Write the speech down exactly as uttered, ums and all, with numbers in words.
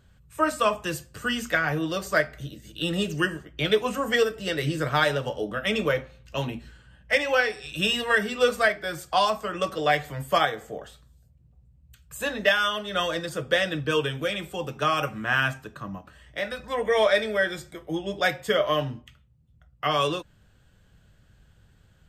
First off, this priest guy who looks like he's, and he's, and it was revealed at the end that he's a high-level ogre. Anyway, Oni. Anyway, he, he looks like this author lookalike from Fire Force. Sitting down, you know, in this abandoned building, waiting for the god of mass to come up. And this little girl anywhere just who looked like to, um, uh, look.